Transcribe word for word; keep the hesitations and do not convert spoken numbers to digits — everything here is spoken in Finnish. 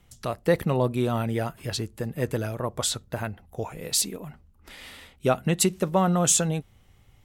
teknologiaan ja, ja sitten Etelä-Euroopassa tähän koheesioon. Ja nyt sitten vaan noissa niin